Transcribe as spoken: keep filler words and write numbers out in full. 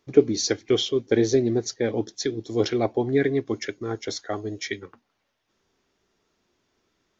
V období se v dosud ryze německé obci utvořila poměrně početná česká menšina.